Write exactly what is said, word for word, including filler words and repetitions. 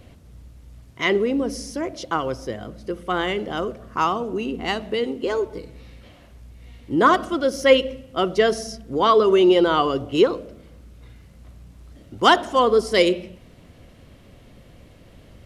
And we must search ourselves to find out how we have been guilty. Not for the sake of just wallowing in our guilt, but for the sake